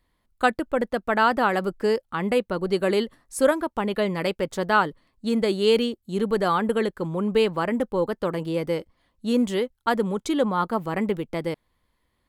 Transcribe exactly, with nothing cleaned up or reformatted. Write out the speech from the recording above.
கட்டுப்படுத்தப்படாத அளவுக்கு அண்டைப் பகுதிகளில் சுரங்கப் பணிகள் நடைபெற்றதால் இந்த ஏரி இருபது ஆண்டுகளுக்கு முன்பே வறண்டுபோகத் தொடங்கியது, இன்று அது முற்றிலுமாக வறண்டுவிட்டது.